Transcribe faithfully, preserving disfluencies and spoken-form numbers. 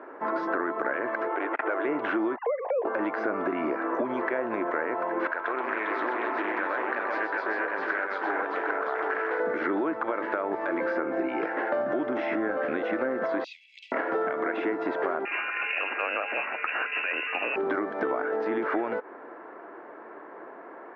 Стройпроект представляет жилой Александрия. Уникальный проект, в котором реализована передовая концепция городского центра. Жилой квартал Александрия. Будущее начинается с... Обращайтесь по... Дробь два. Телефон